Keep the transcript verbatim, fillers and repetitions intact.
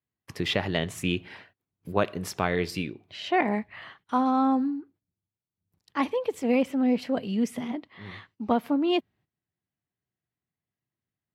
to Shahla and see what inspires you. Sure. Um, I think it's very similar to what you said, Mm. but for me,